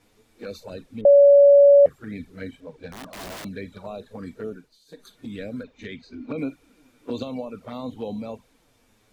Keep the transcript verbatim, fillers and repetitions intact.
just like me. Free informational pin. Monday, July twenty-third at six p.m. at Jake's in Plymouth. Those unwanted pounds will melt